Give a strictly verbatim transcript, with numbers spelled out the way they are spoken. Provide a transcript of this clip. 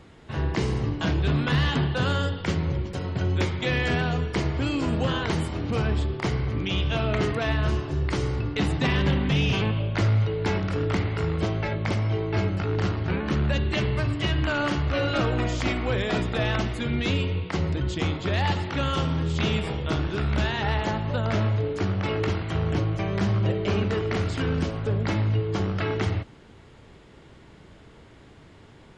Under my thumb, the girl who once pushed me around is down to me. The difference in the clothes she wears down to me. The change has come, she's under my thumb. That ain't the truth.